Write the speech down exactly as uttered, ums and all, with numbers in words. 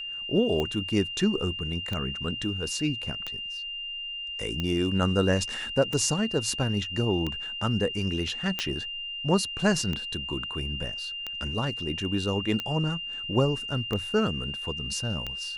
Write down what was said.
or to give too open encouragement to her sea captains. They knew, nonetheless, that the sight of Spanish gold under English hatches was pleasant to good Queen Bess, and likely to result in honour, wealth, and preferment for themselves.